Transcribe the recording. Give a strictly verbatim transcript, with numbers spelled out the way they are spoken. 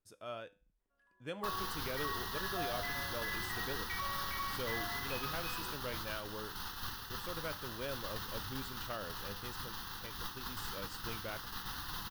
uh, them working together, what it really offers as well is stability. So, you know, we have a system right now where we're sort of at the whim of, of who's in charge, and things can, can completely uh, swing back